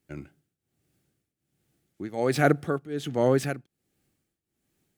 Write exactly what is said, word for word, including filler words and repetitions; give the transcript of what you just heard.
And we've always had a purpose. We've always had a